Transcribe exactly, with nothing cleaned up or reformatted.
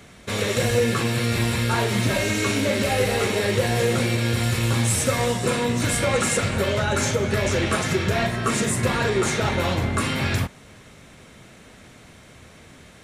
Stąpą przystoj zakolać, to gorzej każdy lew i się spalił już dawno.